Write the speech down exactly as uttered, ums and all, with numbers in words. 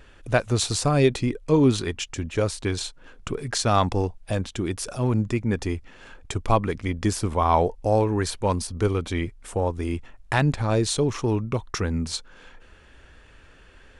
that the society owes it to justice, to example, and to its own dignity to publicly disavow all responsibility for the anti-social doctrines